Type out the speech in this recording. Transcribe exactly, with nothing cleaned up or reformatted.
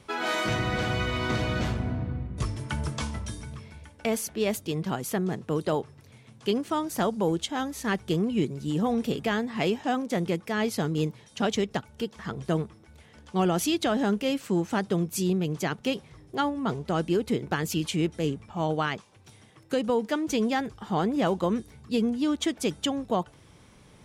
S B S 電台新聞報道，警方搜捕槍殺警員疑兇期間，喺鄉鎮嘅街上面採取突擊行動。俄羅斯再向基輔發動致命襲擊，歐盟代表團辦事處被破壞。據報金正恩罕有咁應邀出席中國